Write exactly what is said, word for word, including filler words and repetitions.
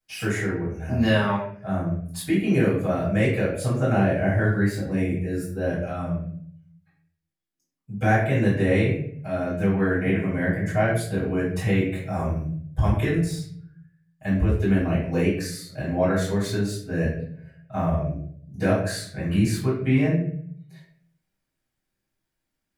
For sure wouldn't have. No. Um, speaking of, uh, makeup, something I I heard recently is that, um back in the day, uh, there were Native American tribes that would take, um, pumpkins and put them in, like, lakes and water sources that, um, ducks and geese would be in.